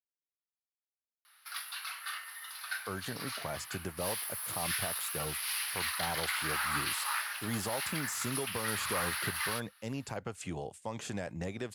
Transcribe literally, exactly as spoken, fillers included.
Urgent request to develop a compact stove for battlefield use. The resulting single burner stove could burn any type of fuel, function at negative